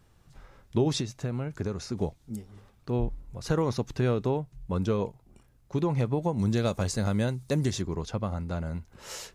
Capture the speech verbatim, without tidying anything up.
노후 시스템을 그대로 쓰고 예. 또 뭐 새로운 소프트웨어도 먼저 구동해보고 문제가 발생하면 땜질식으로 처방한다는